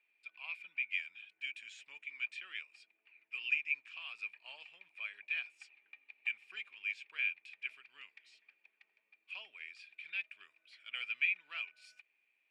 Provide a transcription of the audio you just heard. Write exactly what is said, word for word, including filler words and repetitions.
often begin due to smoking materials, the leading cause of all home fire deaths, and frequently spread to different rooms. Hallways connect rooms and are the main routes